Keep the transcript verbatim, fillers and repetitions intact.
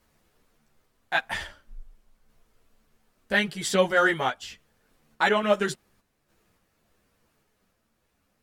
Uh, thank you so very much. I don't know if there's